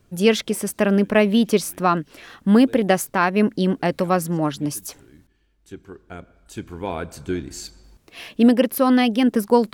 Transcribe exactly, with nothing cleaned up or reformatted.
поддержки со стороны правительства. Мы предоставим им эту возможность. Иммиграционный агент из Gold